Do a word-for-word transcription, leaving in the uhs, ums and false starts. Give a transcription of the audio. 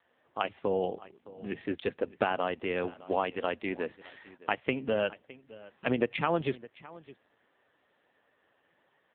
I thought, this is just a bad idea. Why did I do this? I think that, I mean, the challenge is,